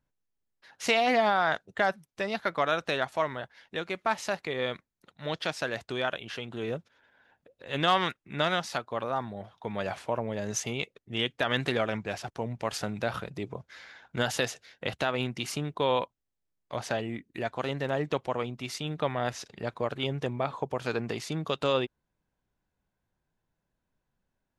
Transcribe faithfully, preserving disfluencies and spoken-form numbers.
Sí, era, claro, tenías que acordarte de la fórmula. Lo que pasa es que muchos al estudiar, y yo incluido, eh, no, no nos acordamos como la fórmula en sí, directamente lo reemplazas por un porcentaje, tipo, no haces, está veinticinco, o sea, el- la corriente en alto por veinticinco más la corriente en bajo por setenta y cinco todo.